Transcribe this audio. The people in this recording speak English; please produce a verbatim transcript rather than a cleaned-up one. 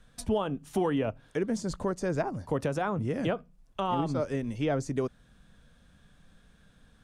Next one for you. It'd have been since Cortez Allen. Cortez Allen. Yeah. Yep. Um, and, saw, and he obviously did.